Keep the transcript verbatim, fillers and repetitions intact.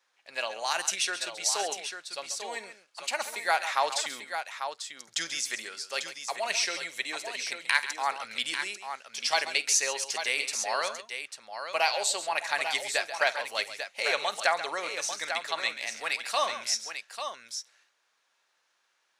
And then a lot of t-shirts would be sold. So I'm doing, I'm trying to figure out how to do these videos. Like, I want to show you videos that you can act on immediately to try to make sales today, tomorrow. But I also want to kind of give you that prep of like, hey, a month down the road, this is going to be coming. And when it comes,